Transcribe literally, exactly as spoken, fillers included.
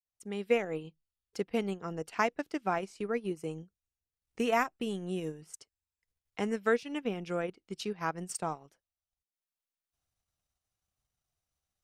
may vary depending on the type of device you are using, the app being used, and the version of Android that you have installed.